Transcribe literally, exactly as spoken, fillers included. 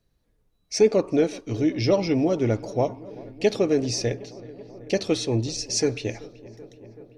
cinquante-neuf rue Georges Moy de la Croix, quatre-vingt-dix-sept, quatre cent dix Saint-Pierre